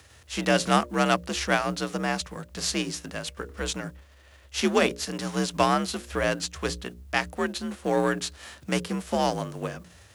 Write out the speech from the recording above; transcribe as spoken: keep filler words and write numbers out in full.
She does not run up the shrouds of the mastwork to seize the desperate prisoner. She waits until his bonds of threads, twisted backwards and forwards, make him fall on the web.